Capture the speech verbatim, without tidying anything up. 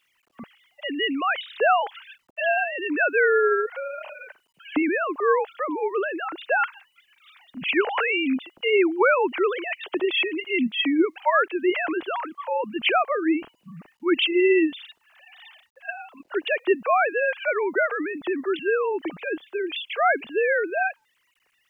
And then myself, uh, and another uh, female girl from Overland Nonstop joined a well drilling expedition into a part of the Amazon called the Javari, which is um, protected by the federal government in Brazil because there's tribes there that